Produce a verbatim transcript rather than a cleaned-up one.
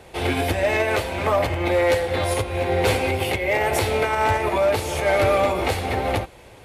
There are moments when you can't deny what's true.